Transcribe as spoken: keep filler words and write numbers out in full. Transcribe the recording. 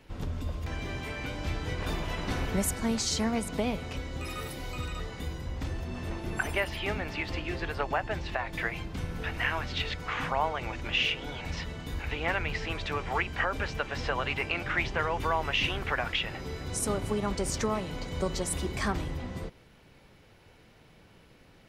This place sure is big. I guess humans used to use it as a weapons factory, but now it's just crawling with machines. The enemy seems to have repurposed the facility to increase their overall machine production. So if we don't destroy it, they'll just keep coming.